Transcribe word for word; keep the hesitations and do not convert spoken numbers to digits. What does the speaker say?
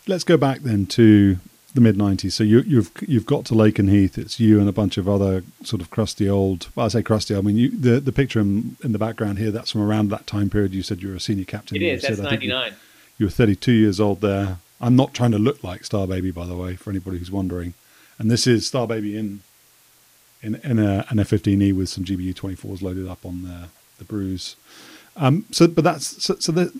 let's go back then to the mid nineties. So you, you've you've got to Lakenheath. It's you and a bunch of other sort of crusty old. Well, I say crusty. I mean, you, the the picture in, in the background here. That's from around that time period. You said you were a senior captain. It is. That's ninety-nine. You, you were thirty-two years old there. I'm not trying to look like Star Baby, by the way, for anybody who's wondering. And this is Star Baby in in in a, an F fifteen E with some G B U twenty-fours loaded up on the the Bruise. Um. So, but that's so. so the,